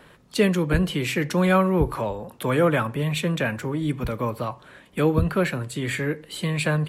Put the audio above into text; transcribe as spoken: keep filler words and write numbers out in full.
建筑本体是中央入口，左右两边伸展出翼部的构造，由文科省技师新山